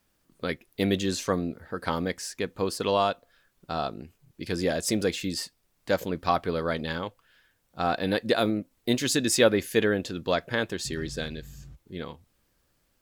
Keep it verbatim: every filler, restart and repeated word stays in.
like images from her comics get posted a lot. Um, because yeah, it seems like she's definitely popular right now. Uh, and I, I'm interested to see how they fit her into the Black Panther series then, if, you know,